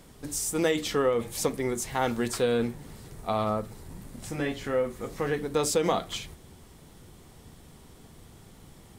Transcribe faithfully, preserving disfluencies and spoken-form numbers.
It's the nature of something that's handwritten. Uh, it's the nature of a project that does so much.